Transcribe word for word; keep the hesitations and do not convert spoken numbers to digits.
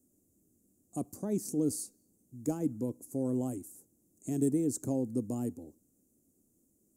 a priceless guidebook for life, and it is called the Bible.